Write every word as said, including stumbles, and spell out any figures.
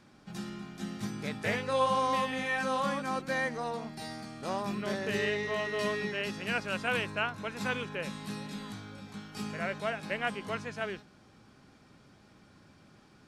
Que tengo miedo y no tengo dónde. No tengo dónde. Señora, ¿se la sabe esta? ¿Cuál se sabe usted? Pero a ver, ¿cuál? Venga aquí, ¿cuál se sabe usted?